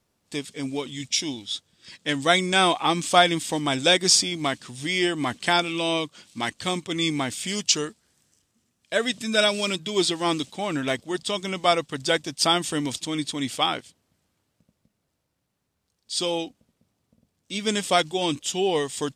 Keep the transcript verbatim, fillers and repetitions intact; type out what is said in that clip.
in what you choose. And right now, I'm fighting for my legacy, my career, my catalog, my company, my future. Everything that I want to do is around the corner. Like, we're talking about a projected time frame of twenty twenty-five. So even if I go on tour for